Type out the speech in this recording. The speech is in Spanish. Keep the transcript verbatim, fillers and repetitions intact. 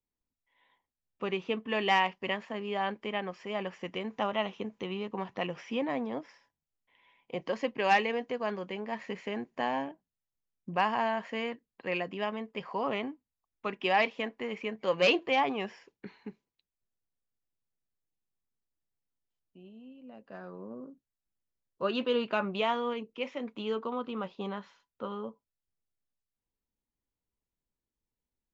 Por ejemplo, la esperanza de vida antes era, no sé, a los setenta, ahora la gente vive como hasta los cien años. Entonces, probablemente cuando tengas sesenta vas a ser relativamente joven, porque va a haber gente de ciento veinte años. Sí, la cagó. Oye, pero ¿y cambiado en qué sentido? ¿Cómo te imaginas todo?